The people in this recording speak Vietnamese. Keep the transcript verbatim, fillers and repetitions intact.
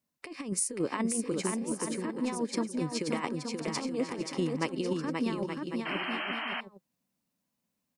Cách hành xử an ninh của chúng khác nhau trong từng triều đại, trong những thời kỳ mạnh yếu khác nhau.